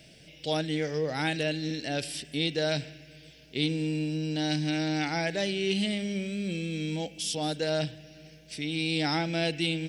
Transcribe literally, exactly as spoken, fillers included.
يطلع على الأفئدة إنها عليهم مؤصدة في عمد